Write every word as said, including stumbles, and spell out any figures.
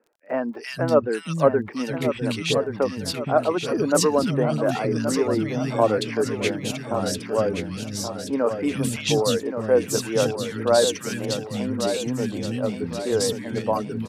and, and other and other communication. Other social, I, I would say the number one thing that I really taught our church during this time was, you know, Ephesians four, it says that we are to strive for the unity of the Spirit and the bond of